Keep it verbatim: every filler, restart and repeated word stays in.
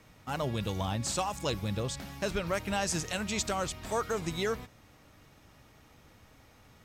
Vinyl window line, Softlight Windows, has been recognized as Energy Star's Partner of the Year